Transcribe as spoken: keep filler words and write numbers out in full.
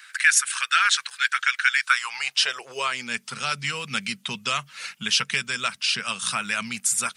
כסף חדש, התוכנית הכלכלית היומית של וויינט רדיו. נגיד תודה לשקד אלת שערכה, לעמית זק